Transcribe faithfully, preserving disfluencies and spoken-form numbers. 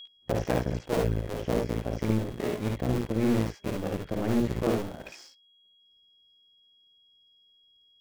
Las casas pueden ser usadas fácilmente y están disponibles en varios tamaños y formas.